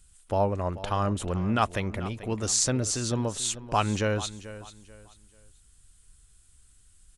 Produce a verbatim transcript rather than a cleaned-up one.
fallen on times when nothing can equal the cynicism of spongers.